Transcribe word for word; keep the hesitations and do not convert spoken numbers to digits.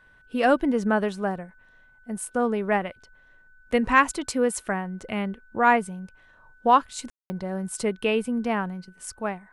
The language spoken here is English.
He opened his mother's letter and slowly read it, then passed it to his friend and, rising, walked to the window and stood gazing down into the square.